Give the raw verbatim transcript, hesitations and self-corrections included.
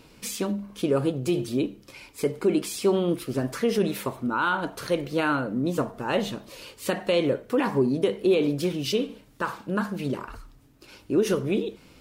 qui leur est dédiée. Cette collection, sous un très joli format, très bien mise en page, s'appelle Polaroid et elle est dirigée par Marc Villard. Et aujourd'hui,